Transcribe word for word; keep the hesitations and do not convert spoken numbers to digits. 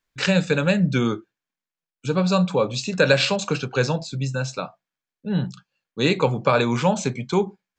Créer un phénomène de « j'ai pas besoin de toi », du style « t'as de la chance que je te présente ce business-là ». Hmm. Vous voyez, quand vous parlez aux gens, c'est plutôt